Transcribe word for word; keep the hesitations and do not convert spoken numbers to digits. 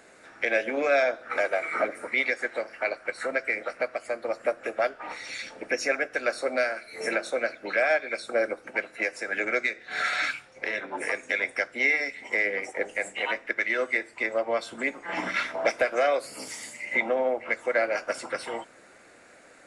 en ayuda a, la, a las familias, ¿cierto? A las personas que la están pasando bastante mal, especialmente en las zonas, en las zonas rurales, en las zonas de los, de los crianceros. Yo creo que el, el, el hincapié eh, en, en, en este periodo que, que vamos a asumir va a estar dado si no mejora la, la situación.